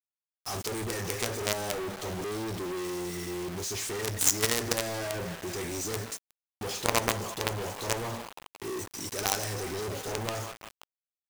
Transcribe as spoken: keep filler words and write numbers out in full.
عن طريق بقى الدكاترة والتمريض ومستشفيات زيادة بتجهيزات محترمة محترمة محترمة يتقال عليها تجهيزات محترمة.